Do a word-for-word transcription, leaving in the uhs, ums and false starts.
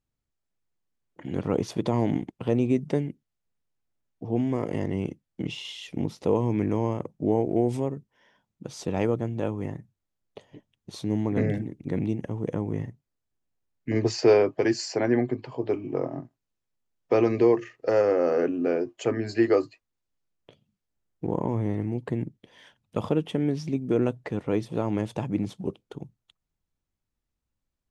ان الرئيس بتاعهم غني جدا، وهم يعني مش مستواهم اللي هو واو اوفر، بس اللعيبة جامدة اوي يعني. بس ان هم مم. جامدين جامدين اوي اوي يعني. مم. بس آه، باريس السنة دي ممكن تاخد البالون دور، آه الشامبيونز ليج قصدي. واه يعني ممكن لو خدت تشامبيونز ليج، بيقولك الرئيس بتاعهم هيفتح بين سبورت.